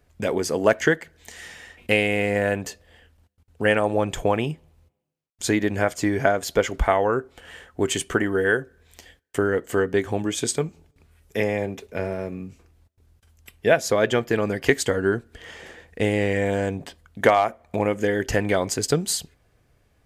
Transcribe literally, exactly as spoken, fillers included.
that was electric and ran on one twenty. So you didn't have to have special power, which is pretty rare for, for a big homebrew system. And um, yeah, so I jumped in on their Kickstarter and got one of their ten gallon systems.